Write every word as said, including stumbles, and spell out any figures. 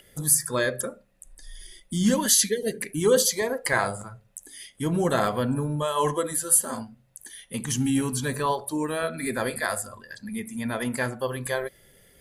de bicicleta e eu a chegar a, e eu a chegar a casa. Eu morava numa urbanização em que os miúdos naquela altura ninguém estava em casa, aliás, ninguém tinha nada em casa para brincar.